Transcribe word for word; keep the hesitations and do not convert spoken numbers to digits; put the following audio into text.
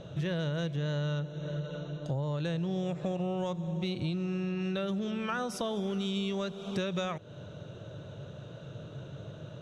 أجاجا قال نوح رب إنهم عصوني واتبعوا